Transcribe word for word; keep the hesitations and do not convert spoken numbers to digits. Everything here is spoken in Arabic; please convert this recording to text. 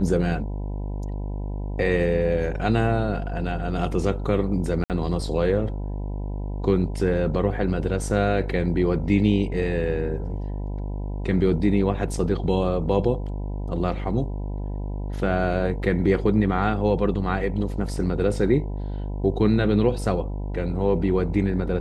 زمان. آه، انا انا انا اتذكر زمان وانا صغير كنت آه، بروح المدرسة. كان بيوديني آه، كان بيوديني واحد صديق با- بابا، الله يرحمه. فكان بياخدني معاه، هو برضو معاه ابنه في نفس المدرسة دي، وكنا بنروح سوا. كان هو بيوديني المدرسة